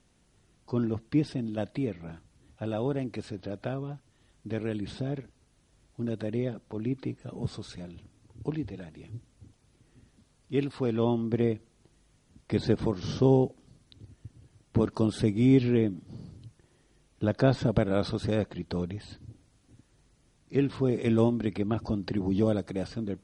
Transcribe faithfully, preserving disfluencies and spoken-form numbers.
con los pies en la tierra a la hora en que se trataba de realizar una tarea política o social o literaria. Y él fue el hombre que se esforzó por conseguir eh, la casa para la Sociedad de Escritores. Él fue el hombre que más contribuyó a la creación del